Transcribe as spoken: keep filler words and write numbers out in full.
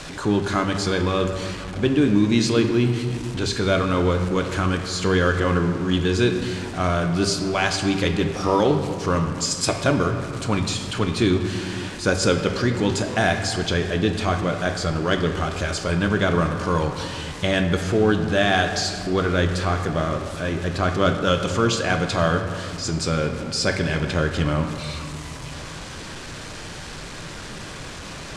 cool comics that I love. I've been doing movies lately, just because I don't know what, what comic story arc I want to revisit. Uh, this last week I did Pearl from September twenty twenty-two. So that's uh, the prequel to X, which I, I did talk about X on a regular podcast, but I never got around to Pearl. And before that, what did I talk about? I, I talked about uh, the first Avatar, since uh, second Avatar came out.